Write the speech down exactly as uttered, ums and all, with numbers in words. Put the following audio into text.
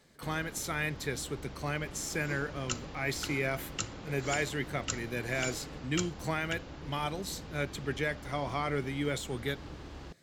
climate scientists with the Climate Center of I C F, an advisory company that has new climate models uh, to project how hotter the U S will get